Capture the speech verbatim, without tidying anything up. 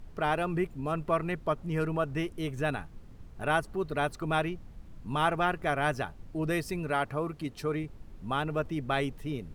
प्रारम्भिक मनपर्ने पत्नीहरूमध्ये एकजना, राजपूत राजकुमारी, मारवारका राजा उदय सिंह राठौरकी छोरी मानवती बाई थिइन्।